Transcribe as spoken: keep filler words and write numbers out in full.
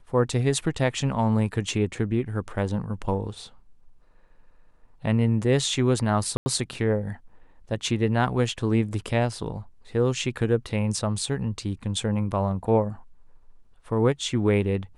for to his protection only could she attribute her present repose. And in this she was now so secure that she did not wish to leave the castle till she could obtain some certainty concerning Valancourt, for which she waited